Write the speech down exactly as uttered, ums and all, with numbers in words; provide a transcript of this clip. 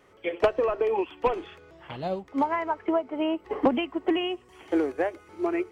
Satu lagi un sponge. Hello. Mga Maxi Wetri, Budi Kutli. Hello, Zach. Morning.